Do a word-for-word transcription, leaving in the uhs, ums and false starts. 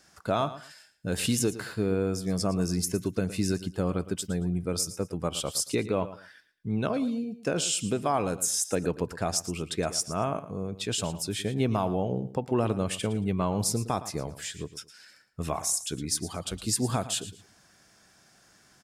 fizyk związany z Instytutem Fizyki Teoretycznej Uniwersytetu Warszawskiego, no i też bywalec z tego podcastu, rzecz jasna, cieszący się niemałą popularnością i niemałą sympatią wśród Was, czyli słuchaczek i słuchaczy.